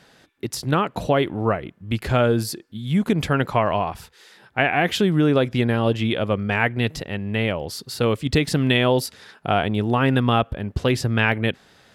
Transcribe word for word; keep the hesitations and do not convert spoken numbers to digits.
it's not quite right because you can turn a car off. I actually really like the analogy of a magnet and nails. So if you take some nails uh, and you line them up and place a magnet